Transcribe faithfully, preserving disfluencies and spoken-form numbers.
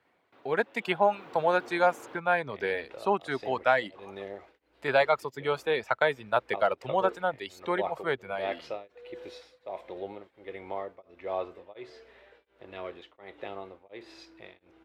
俺って基本友達が少ないので、小中高大で大学卒業して社会人になってから友達なんて一人も増えてない。